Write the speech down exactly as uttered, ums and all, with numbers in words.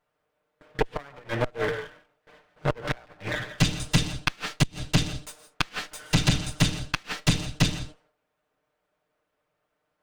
defined in another, another pattern here.